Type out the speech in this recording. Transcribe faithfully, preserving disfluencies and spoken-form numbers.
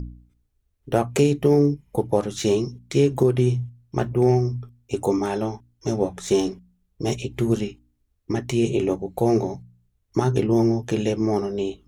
Dok ki tung kupoto ceng tye godi madwong i kumalo me wok ceng me Ituri ma tye i lobo Congo ma kilwongo ki leb munu ni